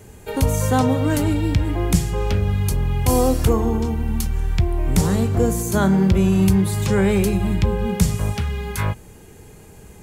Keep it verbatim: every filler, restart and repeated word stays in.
the summer rain, or go like a sunbeam stray